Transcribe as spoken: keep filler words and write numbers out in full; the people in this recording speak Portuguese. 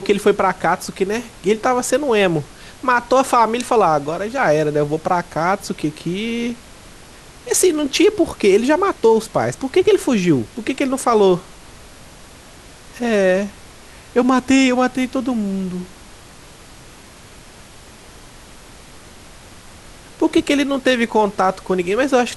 que ele foi pra Akatsuki, né? E ele tava sendo emo. Matou a família e falou, ah, agora já era, né? Eu vou pra Akatsuki aqui. E assim, não tinha porquê. Ele já matou os pais. Por que que ele fugiu? Por que que ele não falou? É... Eu matei, eu matei todo mundo. Por que que ele não teve contato com ninguém? Mas eu acho